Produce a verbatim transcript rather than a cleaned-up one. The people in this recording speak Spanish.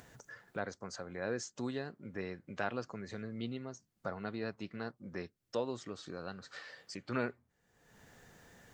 La responsabilidad es tuya de dar las condiciones mínimas para una vida digna de todos los ciudadanos. Si tú no...